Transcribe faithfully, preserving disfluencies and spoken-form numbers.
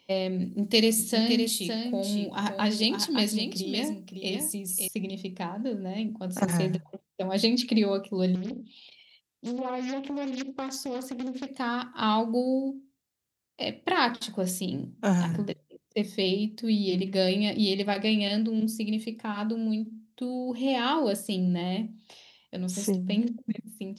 É interessante, interessante como a, a gente a, mesmo, a gente cria, mesmo cria esses esse... significados, né? Enquanto sociedade. Uhum. Então, a gente criou aquilo ali, e aí aquilo ali passou a significar algo é, prático, assim. Uhum. Aquilo deve ser feito, e ele ganha, e ele vai ganhando um significado muito real, assim, né? Eu não sei Sim. se tu pensa nesse